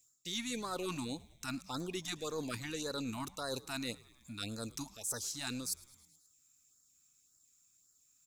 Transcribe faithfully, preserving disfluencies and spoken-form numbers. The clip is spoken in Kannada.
ಟಿವಿ ಮಾರೋನು ತನ್ನ ಅಂಗಡಿಗೆ ಬರೋ ಮಹಿಳೆಯರನ್ನು ನೋಡ್ತಾ ಇರ್ತಾನೆ. ನಂಗಂತೂ ಅಸಹ್ಯ ಅನ್ನಿಸ್ತು.